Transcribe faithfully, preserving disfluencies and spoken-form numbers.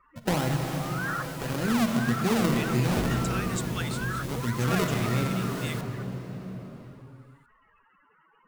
One. The tightest places. The